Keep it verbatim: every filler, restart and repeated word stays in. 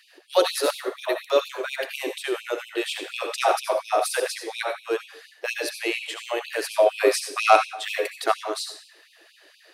What is up, everybody? Welcome back into another edition of Tot Talk Live. Sexy Whitewood. That is me, joined as always by Jake Thomas.